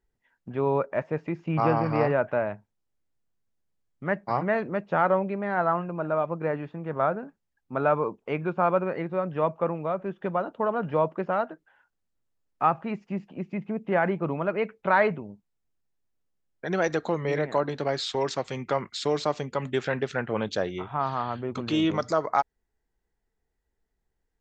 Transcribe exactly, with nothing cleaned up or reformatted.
जो एसएससी सीजल्स हाँ में दिया हाँ जाता है। मैं हाँ। मैं मैं चाह रहा हूँ कि मैं अराउंड मतलब आपको ग्रेजुएशन के बाद मतलब एक दो साल बाद एक दो साल जॉब करूंगा, फिर उसके बाद ना थोड़ा मतलब जॉब के साथ आपकी इस चीज की इस चीज की भी तैयारी करूँ, मतलब एक ट्राई दूं नहीं नहीं भाई, देखो मेरे कि अकॉर्डिंग तो भाई source of income source of income different different होने चाहिए। हाँ हाँ हाँ बिल्कुल क्योंकि बिल्कुल। मतलब